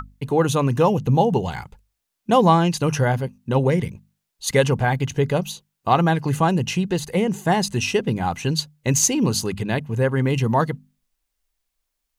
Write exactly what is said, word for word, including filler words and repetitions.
Make orders on the go with the mobile app. No lines, no traffic, no waiting. Schedule package pickups, automatically find the cheapest and fastest shipping options, and seamlessly connect with every major market.